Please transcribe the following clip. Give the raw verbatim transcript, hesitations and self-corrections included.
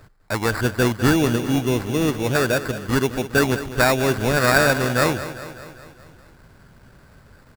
I guess if they do and the Eagles lose, well, hey, that's a beautiful thing if the Cowboys win, right? I mean, hey,